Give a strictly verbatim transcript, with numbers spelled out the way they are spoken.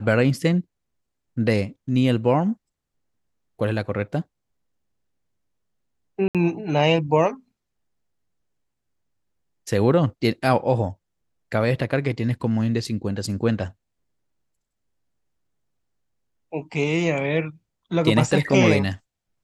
Albert Einstein, D. Niels Bohr. ¿Cuál es la correcta? Niels Bohr. ¿Seguro? Tien- ah, ojo, cabe destacar que tienes comodín de cincuenta cincuenta. Ok, a ver. Lo que Tienes pasa tres es que comodines.